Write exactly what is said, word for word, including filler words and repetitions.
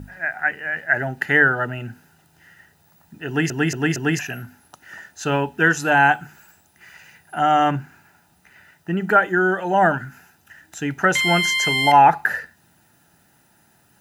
I, I, I don't care. I mean, at least, at least, at least, at least. So there's that. Um, then you've got your alarm. So you press once to lock.